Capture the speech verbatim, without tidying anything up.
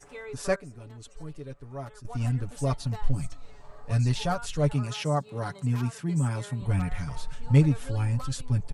The second gun was pointed at the rocks at the end of Flotsam Point, and the shot striking a sharp rock nearly three miles from Granite House made it fly into splinters.